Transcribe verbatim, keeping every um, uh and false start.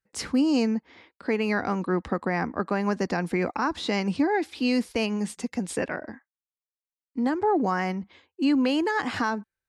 Between creating your own group program or going with the done for you option, here are a few things to consider. Number one, you may not have